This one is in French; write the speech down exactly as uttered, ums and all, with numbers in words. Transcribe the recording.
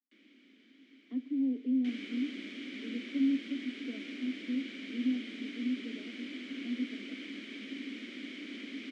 Akuo Énergie est le premier producteur français d'énergie renouvelable indépendant.